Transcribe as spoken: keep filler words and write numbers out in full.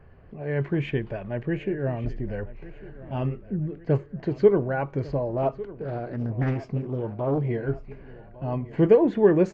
I appreciate that, and I appreciate your honesty there. Um, to, to sort of wrap this all up uh, in a nice, neat little bow here, um, for those who are listening,